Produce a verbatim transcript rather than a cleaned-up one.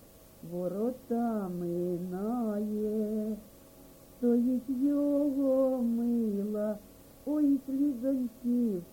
ворота минає, стоїть його мила, ой, слізоньків